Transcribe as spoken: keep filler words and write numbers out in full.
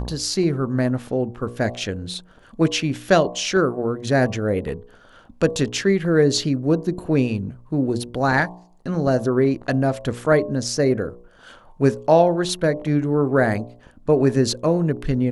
to see her manifold perfections, which he felt sure were exaggerated, but to treat her as he would the queen, who was black and leathery enough to frighten a satyr, with all respect due to her rank, but with his own opinion